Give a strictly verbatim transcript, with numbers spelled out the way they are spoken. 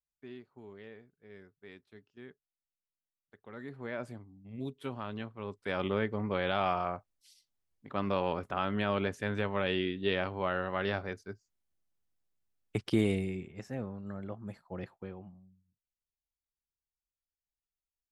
Sí, jugué. Eh, de hecho, que recuerdo que jugué hace muchos años, pero te hablo de cuando era, de cuando estaba en mi adolescencia, por ahí llegué a jugar varias veces. Es que ese es uno de los mejores juegos